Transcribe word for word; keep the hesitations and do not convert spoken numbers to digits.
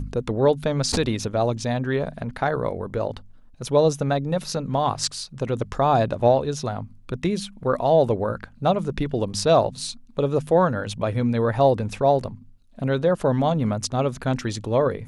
that the world-famous cities of Alexandria and Cairo were built, as well as the magnificent mosques that are the pride of all Islam. But these were all the work, not of the people themselves, but of the foreigners by whom they were held in thraldom, and are therefore monuments not of the country's glory,